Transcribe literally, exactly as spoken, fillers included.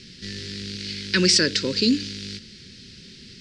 And we started talking.